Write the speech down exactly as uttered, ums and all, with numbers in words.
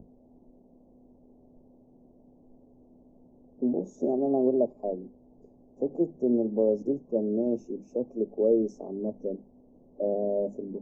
بص يعني انا اقول لك حاجه، فكره ان البرازيل كان ماشي بشكل كويس عامه آه في